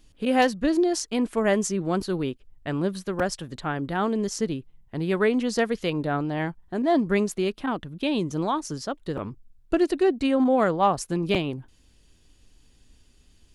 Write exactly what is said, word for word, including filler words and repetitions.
He has business in Firenze once a week and lives the rest of the time down in the city, and he arranges everything down there and then brings the account of gains and losses up to them. But it's a good deal more loss than gain.